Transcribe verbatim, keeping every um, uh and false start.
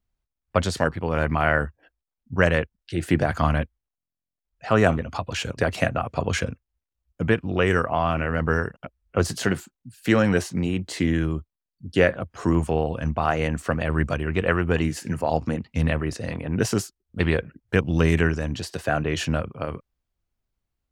bunch of smart people that I admire, read it, gave feedback on it. Hell yeah, I'm going to publish it. I can't not publish it. A bit later on, I remember I was sort of feeling this need to get approval and buy-in from everybody, or get everybody's involvement in everything. And this is maybe a bit later than just the foundation of, of